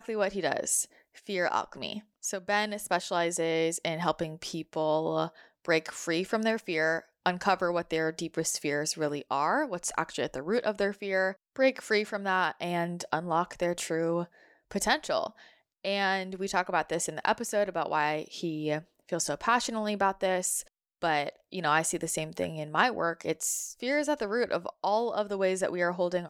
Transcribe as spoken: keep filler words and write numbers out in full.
what he does, fear alchemy. So Ben specializes in helping people break free from their fear, uncover what their deepest fears really are, what's actually at the root of their fear, break free from that, and unlock their true potential. And we talk about this in the episode about why he feels so passionately about this. But, you know, I see the same thing in my work. It's fear is at the root of all of the ways that we are holding